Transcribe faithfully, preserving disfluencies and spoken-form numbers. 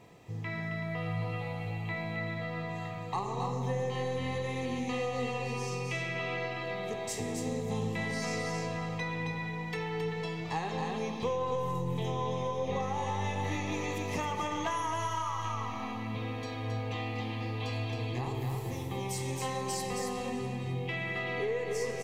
All there really is, the two of us, and we both know why we've come along. Nothing to explain.